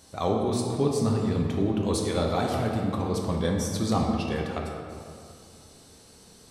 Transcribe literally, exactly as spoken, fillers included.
August kurz nach ihrem Tod aus ihrer reichhaltigen Korrespondenz zusammengestellt hat.